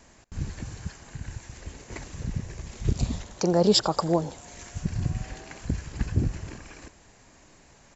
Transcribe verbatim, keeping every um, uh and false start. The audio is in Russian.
ты горишь как вонь